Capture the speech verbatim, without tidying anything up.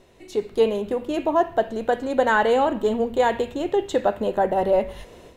चिपके नहीं, क्योंकि ये बहुत पतली पतली बना रहे हैं और गेहूं के आटे की है तो चिपकने का डर है।